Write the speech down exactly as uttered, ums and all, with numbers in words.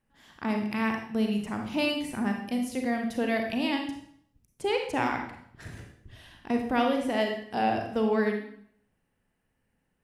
I'm at Lady Tom Hanks on Instagram, Twitter, and TikTok. I've probably said uh, the word